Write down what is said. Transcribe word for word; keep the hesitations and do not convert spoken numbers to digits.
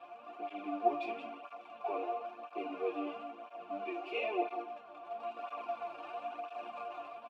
kujeji gootiri kono en waɗi duuɓe keewɗe